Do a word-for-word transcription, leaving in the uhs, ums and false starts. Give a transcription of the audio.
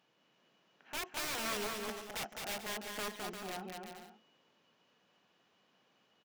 How far away is Scotts Vale station from here?